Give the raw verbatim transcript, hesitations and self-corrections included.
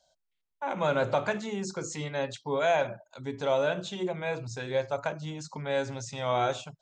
Ah, mano, é toca-disco, assim, né? Tipo, é, a vitrola é antiga mesmo, seria toca-disco mesmo, assim, eu acho.